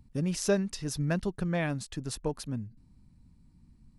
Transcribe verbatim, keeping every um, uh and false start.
Then he sent his mental commands to the spokesman.